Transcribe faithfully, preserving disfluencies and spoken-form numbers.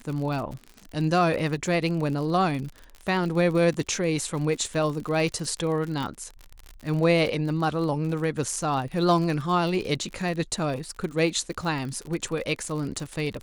them well, and though ever dreading when alone, found where were the trees from which fell the greater store of nuts, and where in the mud along the river's side her long and highly educated toes could reach the clams which were excellent to feed upon.